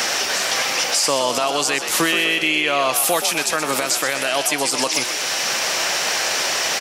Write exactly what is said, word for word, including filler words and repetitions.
So that was a pretty uh, fortunate turn of events for him that L T wasn't looking